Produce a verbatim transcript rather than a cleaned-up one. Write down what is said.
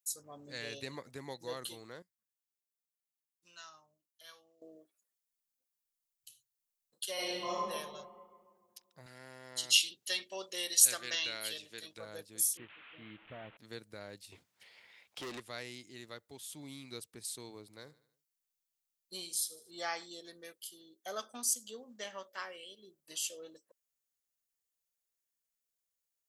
seu nome é, dele. Demo, Demogorgon, né? Não, é o que é irmão dela. Ah, que tem poderes é também. Verdade, que ele verdade, tem eu esqueci, tá, verdade. Que ele vai, ele vai possuindo as pessoas, né? Isso, e aí ele meio que... Ela conseguiu derrotar ele, deixou ele